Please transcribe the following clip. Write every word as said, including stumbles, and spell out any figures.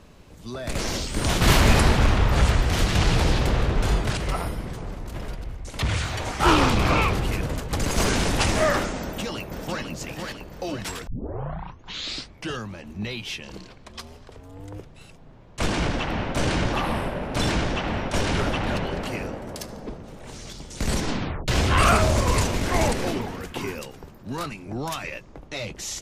Flesh. Killing frenzy. Over. Extermination. Double kill. Overkill. Running riot. X.